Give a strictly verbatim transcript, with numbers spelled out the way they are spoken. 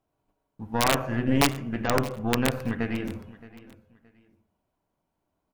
Was released without bonus material.